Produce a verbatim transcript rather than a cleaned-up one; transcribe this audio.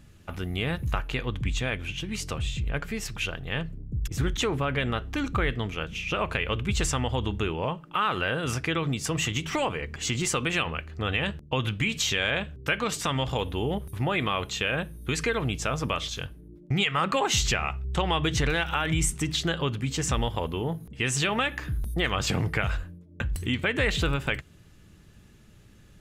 dokładnie takie odbicia jak w rzeczywistości, jak jest w grze, nie? I zwróćcie uwagę na tylko jedną rzecz, że okej, okay, odbicie samochodu było, ale za kierownicą siedzi człowiek, siedzi sobie ziomek, no nie? Odbicie tegoż samochodu w moim aucie, tu jest kierownica, zobaczcie. Nie ma gościa! To ma być realistyczne odbicie samochodu. Jest ziomek? Nie ma ziomka. I wejdę jeszcze w efekt.